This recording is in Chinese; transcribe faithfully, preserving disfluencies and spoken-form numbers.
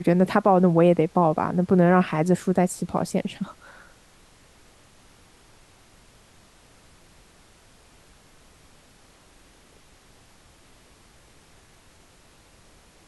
觉得他报，那我也得报吧，那不能让孩子输在起跑线上。